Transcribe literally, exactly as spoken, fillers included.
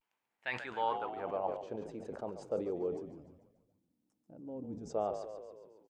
Thank you, Lord, that we have an opportunity to come and study your word together. And Lord, we just ask